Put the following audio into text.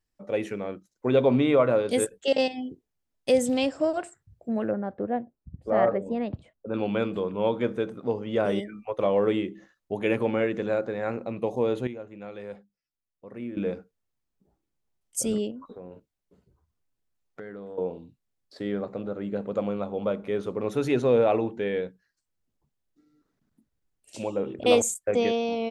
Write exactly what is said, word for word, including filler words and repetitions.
tradicional. Porque ya comí varias veces, Es que es mejor como lo natural, o sea, claro, recién hecho. en el momento, no que te dos días ahí en Sí, el mostrador y vos querés comer y te le- tenés an- antojo de eso y al final es horrible. Tenés sí, razón. Pero sí, es bastante rica. Después también las bombas de queso. Pero no sé si eso es algo usted, como la, la bomba de Este, queso.